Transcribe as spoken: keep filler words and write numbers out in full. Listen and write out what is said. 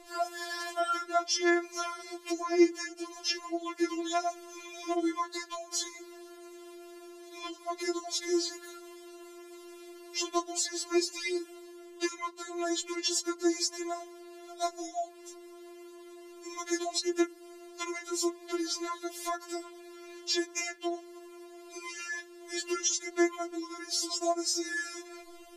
Что после спасти первоначальная историческая истина на Богу. Македонский терминизм признает факта, че ето не исторически бегло благодари създава се